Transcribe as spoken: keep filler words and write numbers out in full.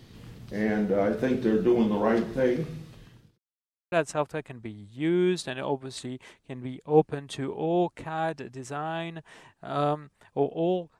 and uh, I think they're doing the right thing. That Self-Tech can be used and obviously can be open to all C A D design um, or all